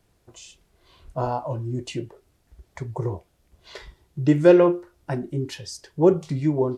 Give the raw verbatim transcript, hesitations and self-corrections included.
uh, on YouTube to grow. Develop an interest. What do you want